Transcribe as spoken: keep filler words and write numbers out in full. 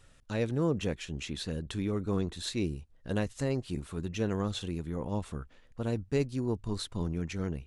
"I have no objection," she said, "to your going to sea, and I thank you for the generosity of your offer, but I beg you will postpone your journey.